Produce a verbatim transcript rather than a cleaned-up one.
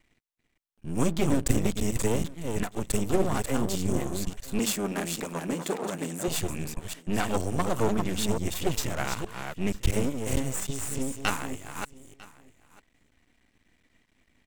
Mweke ni uteithikite na uteithio wa N G Os National Governmental Organizations na ũhuma gathomithio ciĩgiĩ biacara ni K N C C I.